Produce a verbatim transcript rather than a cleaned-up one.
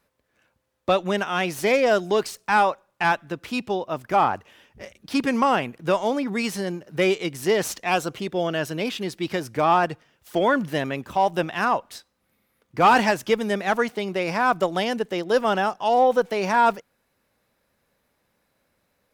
But when Isaiah looks out at the people of God, keep in mind, the only reason they exist as a people and as a nation is because God formed them and called them out. God has given them everything they have, the land that they live on, all that they have.